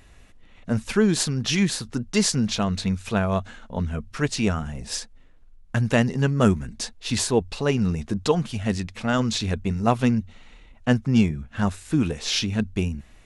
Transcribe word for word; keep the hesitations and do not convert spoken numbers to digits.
and threw some juice of the disenchanting flower on her pretty eyes. And then in a moment she saw plainly the donkey-headed clown she had been loving, and knew how foolish she had been.